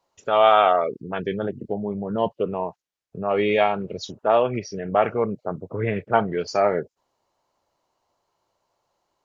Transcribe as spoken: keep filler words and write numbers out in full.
estaba manteniendo el equipo muy monótono, no habían resultados y sin embargo tampoco había cambios, ¿sabes?